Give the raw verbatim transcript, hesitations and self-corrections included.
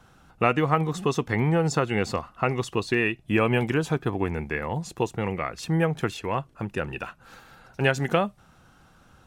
라디오 한국스포츠 백 년사 중에서 한국스포츠의 여명기를 살펴보고 있는데요. 스포츠평론가 신명철 씨와 함께합니다. 안녕하십니까?